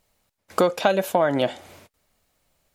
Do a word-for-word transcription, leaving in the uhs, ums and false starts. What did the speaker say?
Go California.